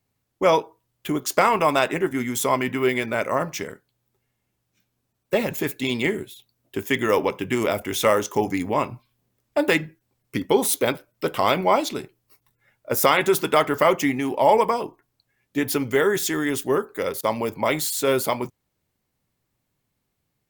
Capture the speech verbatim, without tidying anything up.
Well, to expound on that interview you saw me doing in that armchair, they had fifteen years to figure out what to do after SARS-CoV one, and they people spent the time wisely. A scientist that Doctor Fauci knew all about did some very serious work, uh, some with mice, uh, some with